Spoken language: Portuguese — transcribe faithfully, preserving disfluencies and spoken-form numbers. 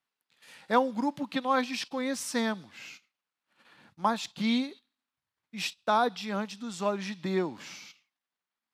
É um grupo que nós desconhecemos, mas que está diante dos olhos de Deus.